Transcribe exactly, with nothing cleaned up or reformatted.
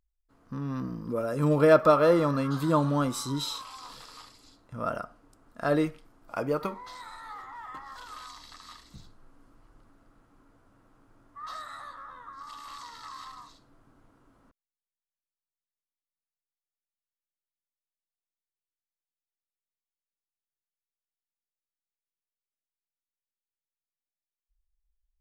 Hmm, voilà, et on réapparaît et on a une vie en moins ici. Voilà. Allez, à bientôt.